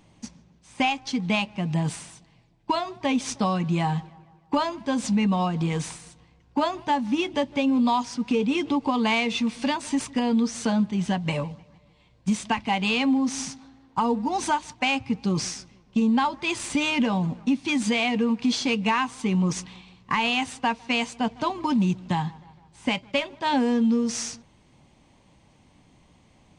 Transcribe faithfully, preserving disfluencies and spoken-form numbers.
Sete décadas, quanta história, quantas memórias, quanta vida tem o nosso querido Colégio Franciscano Santa Isabel. Destacaremos alguns aspectos que enalteceram e fizeram que chegássemos a esta festa tão bonita. setenta anos